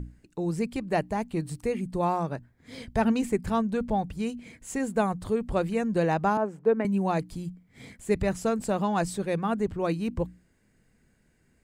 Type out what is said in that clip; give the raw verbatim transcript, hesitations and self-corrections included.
aux équipes d'attaque du territoire. Parmi ces trente-deux pompiers, six d'entre eux proviennent de la base de Maniwaki. Ces personnes seront assurément déployées pour